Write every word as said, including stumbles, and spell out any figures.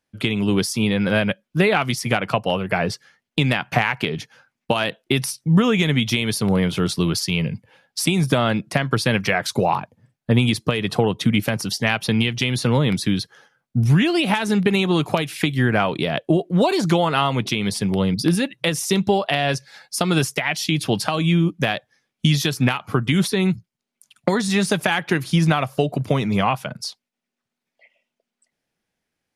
getting Lewis Cine, and then they obviously got a couple other guys in that package, but it's really going to be Jameson Williams versus Lewis Cine. And Cine's done ten percent of Jack's squat. I think he's played a total of two defensive snaps, and you have Jameson Williams, who's really hasn't been able to quite figure it out yet. What is going on with Jameson Williams? Is it as simple as some of the stat sheets will tell you that he's just not producing, or is it just a factor of he's not a focal point in the offense?